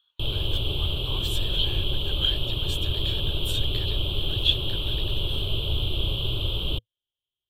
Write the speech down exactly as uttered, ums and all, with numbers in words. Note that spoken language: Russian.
Поэтому оно все являет необходимости ликвидации коренной причин конфликтов.